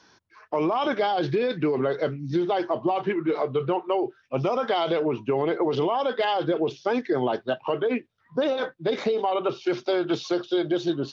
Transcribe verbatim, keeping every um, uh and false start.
A lot of guys did do it. Like, just like a lot of people don't know another guy that was doing it. It was a lot of guys that was thinking like that because they they have, they came out of the fifties, the sixties, and this is the